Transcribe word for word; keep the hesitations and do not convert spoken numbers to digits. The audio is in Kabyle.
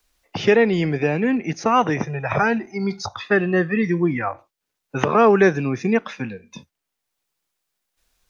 Kra n yimdanen ittɣaḍ-iten lḥal imi tteqfalen abrid wiyaḍ, dɣa ula d nutni qeflen-t.